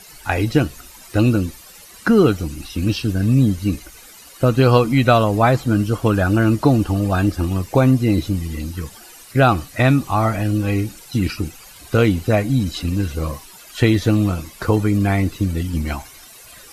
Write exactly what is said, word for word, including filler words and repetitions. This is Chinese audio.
癌症等等各种形式的逆境。到最后遇到了 Weissman 之后，两个人共同完成了关键性的研究，让 M R N A 技术得以在疫情的时候催生了 COVID 十九 的疫苗。